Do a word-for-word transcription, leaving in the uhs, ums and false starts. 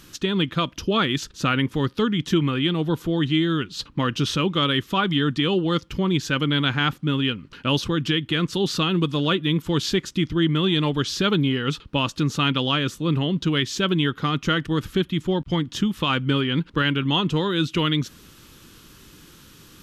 Stanley Cup twice, signing for thirty-two million dollars over four years. Marchessault got a five-year deal worth twenty-seven point five million dollars. Elsewhere, Jake Guentzel signed with the Lightning for sixty-three million dollars over seven years. Boston signed Elias Lindholm to a seven-year contract worth fifty-four point two five million dollars. Brandon Montour is joining